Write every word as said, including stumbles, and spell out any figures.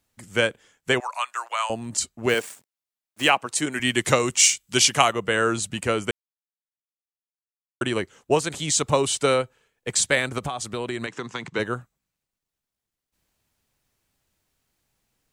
that they were underwhelmed with the opportunity to coach the Chicago Bears because they like wasn't he supposed to expand the possibility and make them think bigger?